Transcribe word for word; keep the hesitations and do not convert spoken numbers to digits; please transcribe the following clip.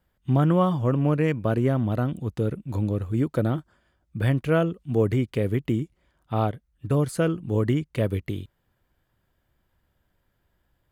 ᱢᱟᱱᱣᱟ ᱦᱚᱲᱢᱚᱨᱮ ᱵᱟᱨᱭᱟ ᱢᱟᱨᱟᱝ ᱩᱛᱟᱹᱨ ᱜᱷᱚᱸᱜᱚᱨ ᱦᱩᱭᱩᱜ ᱠᱟᱱᱟ ᱵᱷᱮᱱᱴᱨᱟᱞ ᱵᱚᱰᱤ ᱠᱮᱵᱷᱤᱴᱤ ᱟᱨ ᱰᱚᱨᱥᱟᱞ ᱵᱚᱰᱤ ᱠᱮᱵᱷᱤᱴᱤ ᱾